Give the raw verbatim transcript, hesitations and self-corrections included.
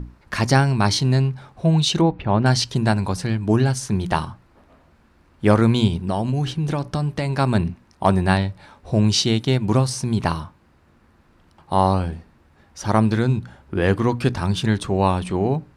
가장 맛있는 홍시로 변화시킨다는 것을 몰랐습니다. 여름이 너무 힘들었던 땡감은 어느 날 홍시에게 물었습니다. 아, 사람들은 왜 그렇게 당신을 좋아하죠?